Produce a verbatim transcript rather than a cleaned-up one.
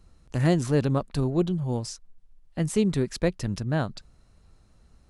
The hands led him up to a wooden horse, and seemed to expect him to mount.